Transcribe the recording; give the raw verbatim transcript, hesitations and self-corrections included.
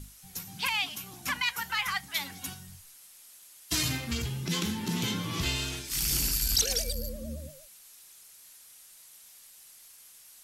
Kay, come back with my husband.